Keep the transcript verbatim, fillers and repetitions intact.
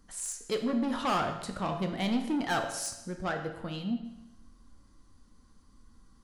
"It would be hard to call him anything else," replied the Queen.